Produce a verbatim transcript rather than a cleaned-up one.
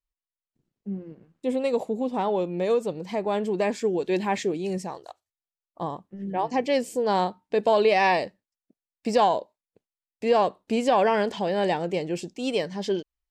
嗯就是那个糊糊团我没有怎么太关注，但是我对他是有印象的。嗯，然后他嗯这次呢被爆恋爱，比较比较比较让人讨厌的两个点就是，第一点他是